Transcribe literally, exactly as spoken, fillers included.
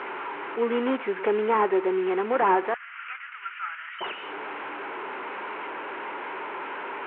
O limite de caminhada da minha namorada